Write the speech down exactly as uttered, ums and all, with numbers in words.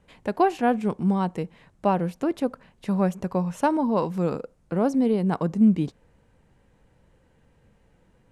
Також раджу мати пару штучок чогось такого самого в розмірі на один біль.